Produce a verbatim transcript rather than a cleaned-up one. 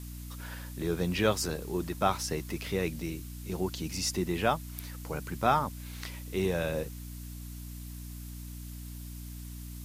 Les Avengers, au départ, ça a été créé avec des héros qui existaient déjà, pour la plupart. Et... Euh,